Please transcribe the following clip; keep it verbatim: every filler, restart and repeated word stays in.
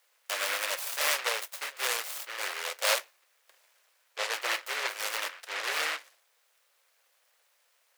and then we're going to sand those two gills smooth, okay? What we're going to do is we're going to glue